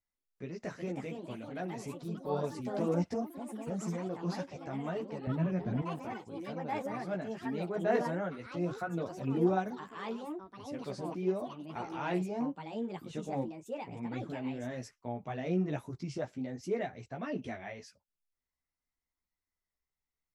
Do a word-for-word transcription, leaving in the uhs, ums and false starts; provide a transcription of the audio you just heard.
Pero esta gente, con los grandes equipos y todo esto, está enseñando cosas que están mal, que a la larga terminan perjudicando a las personas. Y me di cuenta de eso, ¿no? Le estoy dejando el lugar, en cierto sentido, a alguien, y yo como, como me dijo una amiga una vez, como paladín de la justicia financiera, está mal que haga eso.